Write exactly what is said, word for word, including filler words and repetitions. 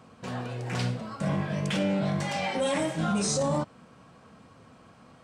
Let me show